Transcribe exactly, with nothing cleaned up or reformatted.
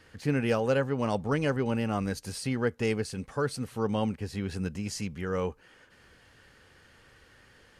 opportunity, I'll let everyone, I'll bring everyone in on this to see Rick Davis in person for a moment because he was in the D C bureau